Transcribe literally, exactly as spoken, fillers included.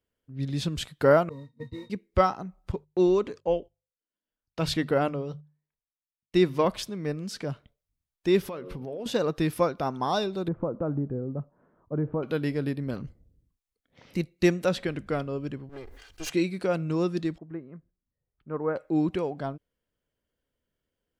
vi ligesom skal gøre noget. Men det er ikke børn på otte år, der skal gøre noget. Det er voksne mennesker. Det er folk på vores alder, det er folk, der er meget ældre, det er folk, der er lidt ældre. Og det er folk, der ligger lidt imellem. Det er dem, der skal gøre noget ved det problem. Du skal ikke gøre noget ved det problem, når du er otte år gammel.